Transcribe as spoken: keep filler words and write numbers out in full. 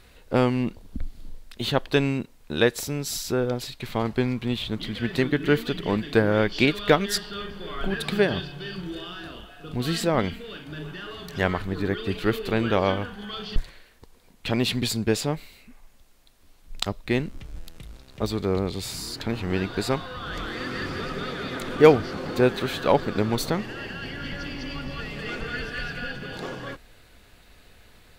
Ähm, ich habe den letztens, äh, als ich gefahren bin, bin ich natürlich mit dem gedriftet und der geht ganz gut quer. Muss ich sagen. Ja, machen wir direkt die Driftrennen, da kann ich ein bisschen besser abgehen. Also da, das kann ich ein wenig besser. Jo, der driftet auch mit einem Mustang.